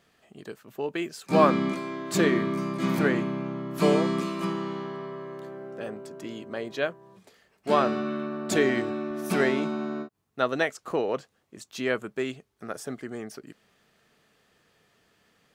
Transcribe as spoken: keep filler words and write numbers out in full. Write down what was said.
You do it for four beats. One, two, three, four. Then to D major. One, two, three. Now the next chord is G over B, and that simply means that you